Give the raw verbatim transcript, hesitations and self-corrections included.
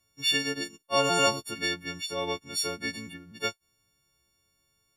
bir şeyleri hala hatırlayabiliyorum. Şu an bak mesela dediğim gibi bir de